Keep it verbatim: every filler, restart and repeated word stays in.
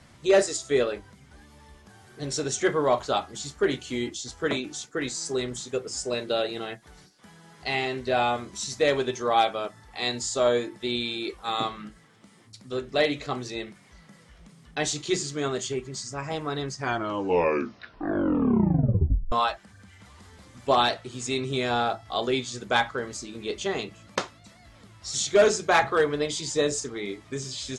he has this feeling. And so the stripper rocks up, and she's pretty cute. She's pretty, she's pretty slim. She's got the slender, you know. And um, she's there with the driver. And so the um, the lady comes in, and she kisses me on the cheek, and she's like, "Hey, my name's Hannah." Like, not, but he's in here. I'll lead you to the back room so you can get changed. So she goes to the back room, and then she says to me, "This is she's."